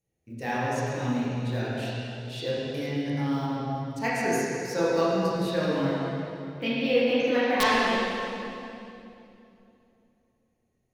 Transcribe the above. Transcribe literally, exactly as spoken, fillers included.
Dallas County Judge-ship in, um, Texas. So welcome to the show, Lauren. Thank you. Thanks so much for having me.